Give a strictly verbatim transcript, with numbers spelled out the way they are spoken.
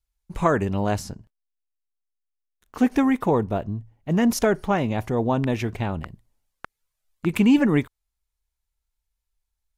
part in a lesson. Click the record button and then start playing after a one measure count in. You can even record